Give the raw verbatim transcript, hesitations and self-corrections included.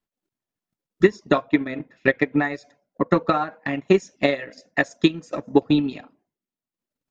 This document recognized Ottokar and his heirs as kings of Bohemia.